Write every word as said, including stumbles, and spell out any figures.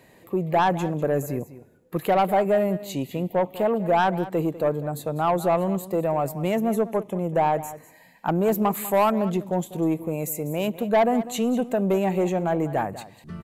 equidade no Brasil, porque ela vai garantir que em qualquer lugar do território nacional os alunos terão as mesmas oportunidades, a mesma forma de construir conhecimento, garantindo também a regionalidade.